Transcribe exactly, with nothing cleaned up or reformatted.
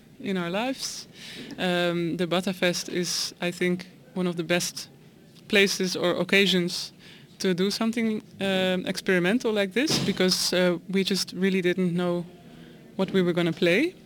in our lives. Um, the Batafest is, I think, one of the best places or occasions to do something um, experimental like this, because uh, we just really didn't know what we were going to play.